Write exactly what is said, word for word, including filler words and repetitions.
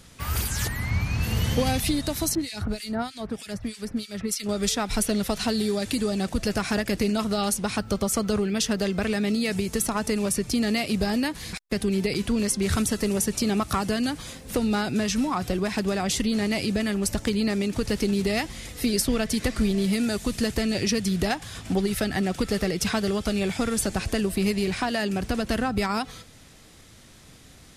وفي تفاصيل أخبارنا، الناطق الرسمي باسم مجلس نواب الشعب حسن الفتحلي يؤكد أن كتلة حركة النهضة أصبحت تتصدر المشهد البرلماني بتسعة وستين نائبا، حركة نداء تونس بخمسة وستين مقعدا، ثم مجموعة الواحد والعشرين نائبا المستقلين من كتلة النداء في صورة تكوينهم كتلة جديدة، مضيفا أن كتلة الاتحاد الوطني الحر ستحتل في هذه الحالة المرتبة الرابعة